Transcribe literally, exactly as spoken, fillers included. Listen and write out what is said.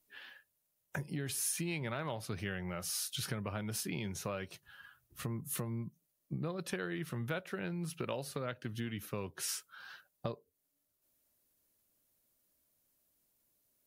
you're seeing, and I'm also hearing this just kind of behind the scenes, like from from military, from veterans, but also active duty folks, uh,